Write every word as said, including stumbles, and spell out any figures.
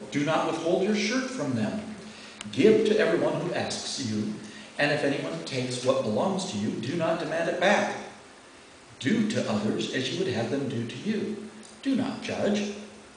Do not withhold your shirt from them. Give to everyone who asks you, and if anyone takes what belongs to you, do not demand it back. Do to others as you would have them do to you. Do not judge,